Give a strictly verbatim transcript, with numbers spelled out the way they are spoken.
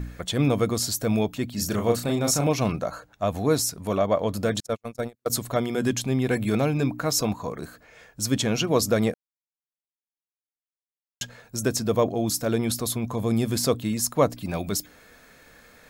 nowego systemu opieki zdrowotnej na samorządach. A W S wolała oddać zarządzanie placówkami medycznymi regionalnym kasom chorych. Zwyciężyło zdanie zdecydował o ustaleniu stosunkowo niewysokiej składki na ubezpieczenie.